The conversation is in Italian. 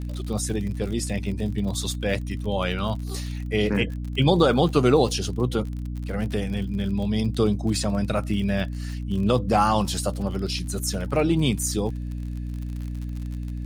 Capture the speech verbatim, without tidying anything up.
tutta una serie di interviste anche in tempi non sospetti tuoi, no? E, sì. e il mondo è molto veloce, soprattutto chiaramente nel, nel momento in cui siamo entrati in, in lockdown c'è stata una velocizzazione, però all'inizio